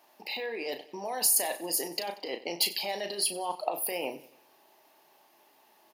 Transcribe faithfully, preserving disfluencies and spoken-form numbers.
period, Morissette was inducted into Canada's Walk of Fame.